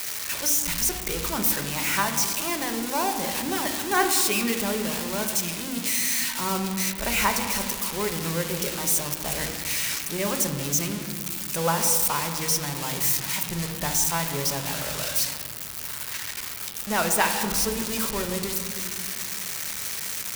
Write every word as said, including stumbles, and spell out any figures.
That was that was a big one for me. I had to, and I love it. I'm not I'm not ashamed to tell you that I love T V. Um, but I had to cut the cord in order to get myself better. You know what's amazing? The last five years of my life have been the best five years I've ever lived. Now, is that completely correlated